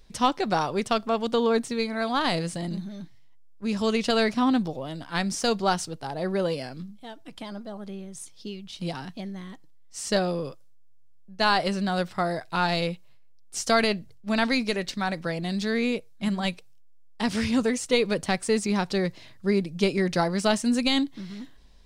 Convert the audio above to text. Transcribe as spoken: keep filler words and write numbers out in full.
talk about. We talk about what the Lord's doing in our lives, and mm-hmm. we hold each other accountable. And I'm so blessed with that. I really am. Yep. Accountability is huge. Yeah. In that. So that is another part. I started, whenever you get a traumatic brain injury in like every other state but Texas, you have to read, get your driver's license again. Mm-hmm.